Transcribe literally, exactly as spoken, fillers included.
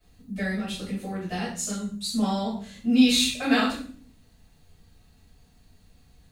very much looking forward to that. Some small niche amount of